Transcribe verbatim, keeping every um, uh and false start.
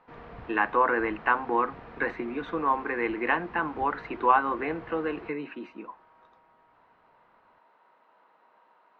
La torre del tambor recibió su nombre del gran tambor situado dentro del edificio.